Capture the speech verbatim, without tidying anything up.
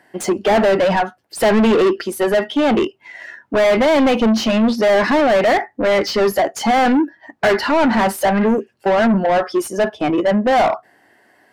together they have seventy-eight pieces of candy, where then they can change their highlighter where it shows that Tim or Tom has seventy-four more pieces of candy than Bill.